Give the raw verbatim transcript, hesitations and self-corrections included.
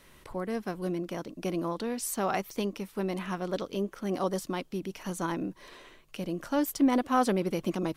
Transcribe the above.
supportive of women getting, getting older. So I think if women have a little inkling, oh, this might be because I'm getting close to menopause, or maybe they think I might